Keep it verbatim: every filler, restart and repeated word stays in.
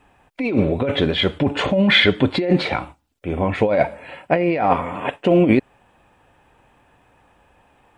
第五个指的是不充实、不坚强。比方说呀，哎呀，终于